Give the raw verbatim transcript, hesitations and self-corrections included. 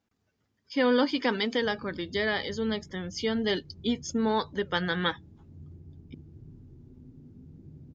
Geológicamente la cordillera es una extensión del Istmo de Panamá.